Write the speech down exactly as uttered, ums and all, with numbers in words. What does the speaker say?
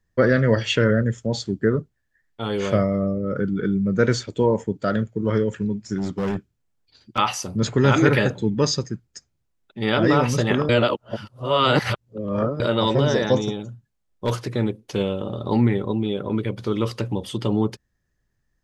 يعني وحشة يعني في مصر وكده، ايوه ايوه. فالمدارس هتقف والتعليم كله هيقف لمدة أسبوعين. احسن الناس يا كلها عم فرحت كده. واتبسطت. يا عم أيوة الناس احسن يا كلها. اخويا. لا اه آه، انا أحلام والله زقططت. يعني اختي كانت آه، امي امي امي كانت بتقول لاختك مبسوطه موت.